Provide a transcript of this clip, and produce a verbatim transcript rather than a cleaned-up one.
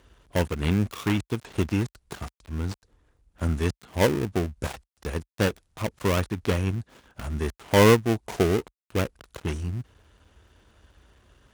of an increase of hideous customers, and this horrible bedstead set upright again, and this horrible court swept clean.